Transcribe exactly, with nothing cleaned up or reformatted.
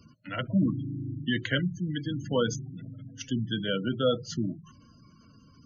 Na gut, wir kämpfen mit den Fäusten, stimmte der Ritter zu.